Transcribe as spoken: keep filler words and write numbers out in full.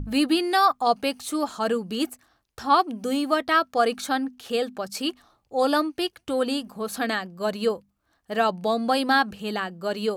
विभिन्न अपेक्षुहरूबिच थप दुईवटा परीक्षण खेलपछि ओलम्पिक टोली घोषणा गरियो र बम्बईमा भेला गरियो।